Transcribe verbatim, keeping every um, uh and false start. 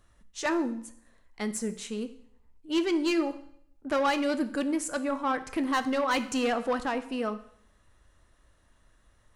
"Jones," answered she, "even you, though I know the goodness of your heart, can have no idea of what I feel."